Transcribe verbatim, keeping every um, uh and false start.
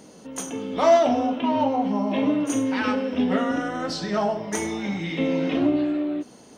Lord, have mercy on me.